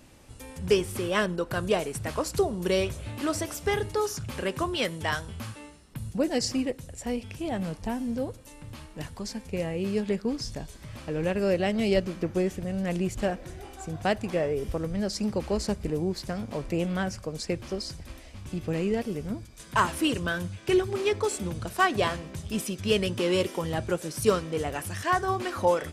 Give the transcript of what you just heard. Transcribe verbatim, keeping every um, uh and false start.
Deseando cambiar esta costumbre, los expertos recomiendan: bueno, es ir, ¿sabes qué? Anotando las cosas que a ellos les gusta. A lo largo del año ya tú te puedes tener una lista simpática de por lo menos cinco cosas que le gustan, o temas, conceptos, y por ahí darle, ¿no? Afirman que los muñecos nunca fallan, y si tienen que ver con la profesión del agasajado, mejor.